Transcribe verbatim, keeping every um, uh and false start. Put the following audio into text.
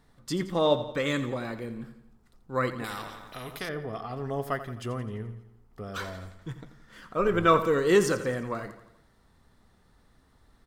DePaul bandwagon right now. Okay, well, I don't know if I can join you, but... Uh... I don't even know if there is a bandwagon.